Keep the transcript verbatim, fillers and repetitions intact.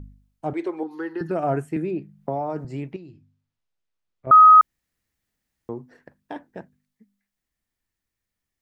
अभी तो मुंबई ने तो आरसीबी और जीटी